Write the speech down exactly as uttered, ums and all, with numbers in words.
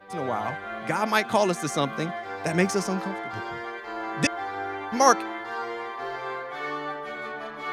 in a while, God might call us to something that makes us uncomfortable. Mark